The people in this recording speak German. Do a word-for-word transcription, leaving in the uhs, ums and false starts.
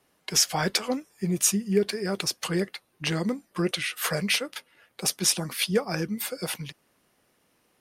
Des Weiteren initiierte er das Projekt German-British Friendship, das bislang vier Alben veröffentlicht.